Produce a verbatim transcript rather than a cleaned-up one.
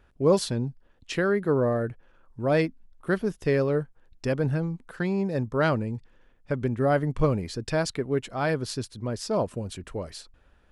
Wilson, Cherry Garrard, Wright, Griffith Taylor, Debenham, Crean, and Browning have been driving ponies, a task at which I have assisted myself once or twice.